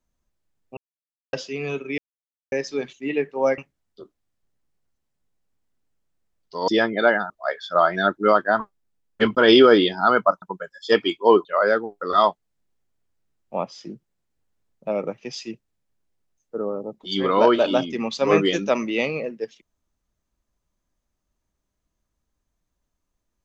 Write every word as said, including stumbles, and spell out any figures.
así en el río de su desfile, todo ahí. Todos decían, era esa la vaina del club acá. Siempre iba y ah, me parte competencia de picó, que vaya congelado. O así. La verdad es que sí. Pero verdad, y sí, bro, la, la, y lastimosamente también el desfile